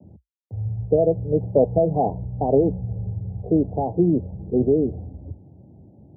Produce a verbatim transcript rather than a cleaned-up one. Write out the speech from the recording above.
Derek Nick Soteha, Paris, Kitahi, Levy.